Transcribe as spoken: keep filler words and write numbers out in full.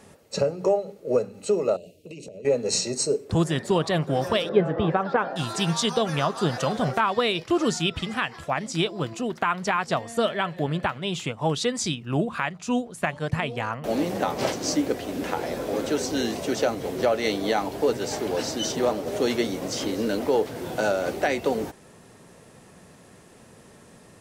成功稳住了立法院的席次。秃子坐镇国会，燕子地方上已经自动瞄准总统大位。朱主席频喊团结稳住当家角色，让国民党内选后升起卢、韩、朱三颗太阳。国民党只是一个平台，我就是就像总教练一样，或者是我是希望我做一个引擎，能够呃带动。